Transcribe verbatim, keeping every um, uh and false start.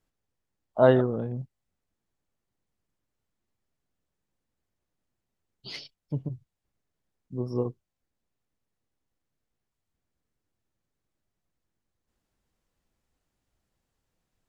ايوه ايوه. بالظبط.